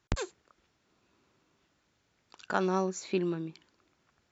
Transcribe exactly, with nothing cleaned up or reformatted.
каналы с фильмами